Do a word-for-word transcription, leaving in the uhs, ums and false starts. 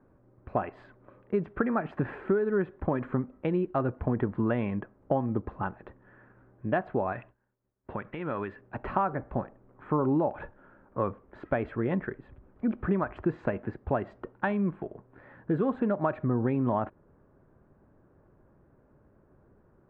place. It's pretty much the furthest point from any other point of land on the planet. And that's why Point Nemo is a target point for a lot of space re-entries. It's pretty much the safest place to aim for. There's also not much marine life